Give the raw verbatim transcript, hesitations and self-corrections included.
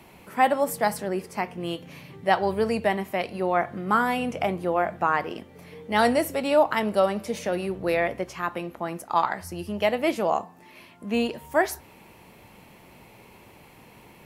incredible stress relief technique that will really benefit your mind and your body. Now in this video, I'm going to show you where the tapping points are so you can get a visual. The first